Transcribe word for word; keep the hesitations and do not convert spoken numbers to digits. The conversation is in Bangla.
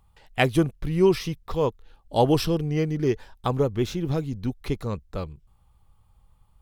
একজন প্রিয় শিক্ষক অবসর নিয়ে নিলে আমরা বেশিরভাগই দুঃখে কাঁদতাম।